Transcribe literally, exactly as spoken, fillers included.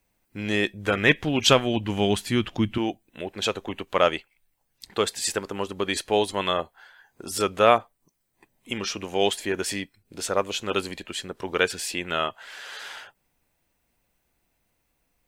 не, да не получава удоволствие от, които, от нещата, които прави. Тоест, системата може да бъде използвана за да имаш удоволствие, да, си, да се радваш на развитието си, на прогреса си, на